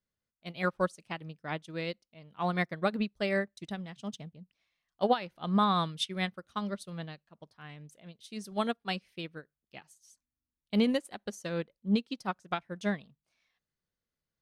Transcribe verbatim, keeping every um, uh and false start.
an Air Force Academy graduate, an All-American rugby player, two-time national champion, a wife, a mom. She ran for congresswoman a couple times. I mean, she's one of my favorite guests. And in this episode, Nikki talks about her journey.